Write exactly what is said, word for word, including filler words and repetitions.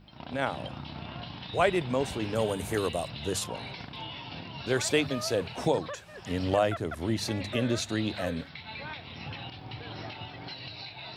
Now, why did mostly no one hear about this one? Their statement said, quote, in light of recent industry and